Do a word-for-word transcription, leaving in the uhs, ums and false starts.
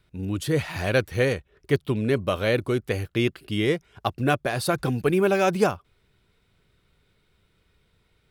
مجھے حیرت ہے کہ تم نے بغیر کوئی تحقیق کیے اپنا پیسہ کمپنی میں لگا دیا۔